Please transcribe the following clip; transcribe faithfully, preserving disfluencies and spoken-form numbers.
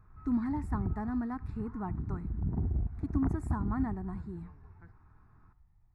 तुम्हाला सांगताना मला खेद वाटतोय की तुमचं सामान आलं नाही आहे.